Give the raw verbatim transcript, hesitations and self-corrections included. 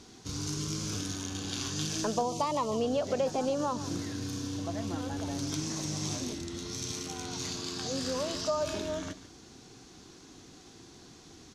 Ang pangutan na, maminyo pa dahil tanim mo. Sabagay mga kanta. Ay, ko yun.